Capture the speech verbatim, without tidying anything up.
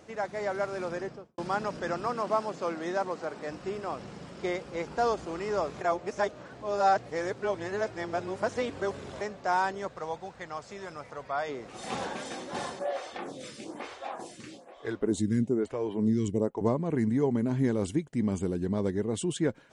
Acá y hablar de los derechos humanos, pero no nos vamos a olvidar los argentinos que Estados Unidos, setenta años, provocó un genocidio en nuestro país. El presidente de Estados Unidos, Barack Obama, rindió homenaje a las víctimas de la llamada Guerra Sucia